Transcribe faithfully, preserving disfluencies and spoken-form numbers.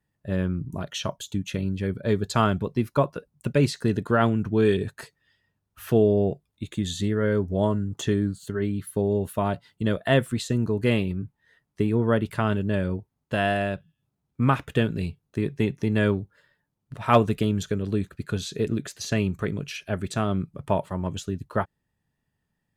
Um, like shops do change over, over time, but they've got the, the basically the groundwork for Yakuza zero, one, two, three, four, five. You know, every single game, they already kind of know their map, don't they? They they they know how the game's going to look because it looks the same pretty much every time, apart from obviously the graphics.